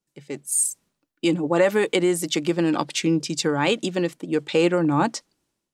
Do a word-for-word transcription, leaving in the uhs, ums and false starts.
if it's, you know, whatever it is that you're given an opportunity to write, even if you're paid or not,